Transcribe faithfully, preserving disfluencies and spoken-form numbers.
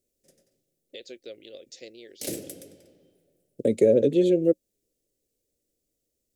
It took them, you know, like ten years. My God, I just remember